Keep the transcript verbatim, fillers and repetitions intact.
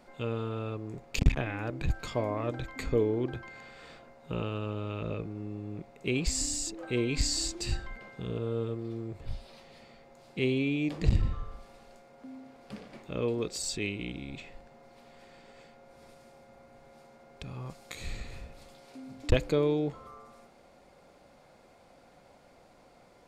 um, C A D, C O D, code, um, ace, aced, um, aid. Oh, let's see. Doc, deco.